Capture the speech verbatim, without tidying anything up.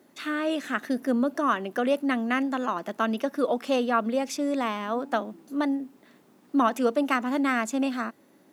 ใช่ค่ะ คือ คือเมื่อก่อนเนี่ยก็เรียกนางนั่นตลอด แต่ตอนนี้ก็คือโอเคยอมเรียกชื่อแล้ว แต่มัน หมอถือว่าเป็นการพัฒนาใช่ไหมคะ?